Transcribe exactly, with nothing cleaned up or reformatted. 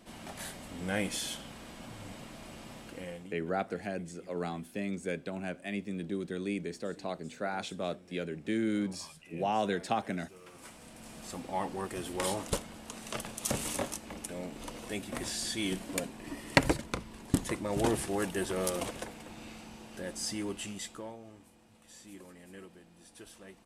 Nice. And they wrap their heads around things that don't have anything to do with their lead. They start talking trash about the other dudes while they're talking to her. Some artwork as well. Don't think you can see it, but take my word for it. There's a that C O G skull. You can see it on there a little bit. It's just like